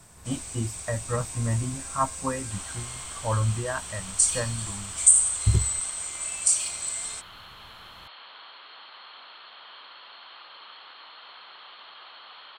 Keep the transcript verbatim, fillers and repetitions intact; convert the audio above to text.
It is approximately halfway between Columbia and Saint Louis.